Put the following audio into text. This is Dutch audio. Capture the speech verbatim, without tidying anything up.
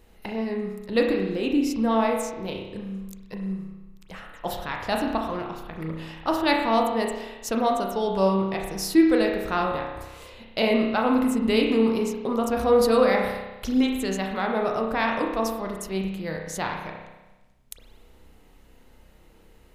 Um, een leuke ladies night. Nee, een, een ja, afspraak. Laten we het maar gewoon een afspraak noemen. Afspraak gehad met Samantha Tolboom. Echt een superleuke vrouw daar. En waarom ik het een date noem is omdat we gewoon zo erg klikten, zeg maar. Maar we elkaar ook pas voor de tweede keer zagen.